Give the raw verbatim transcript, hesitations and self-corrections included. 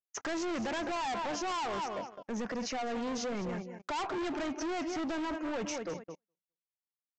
«Скажи, дорогая, пожалуйста!» – закричала ей Женя. «Как мне пройти отсюда на почту?»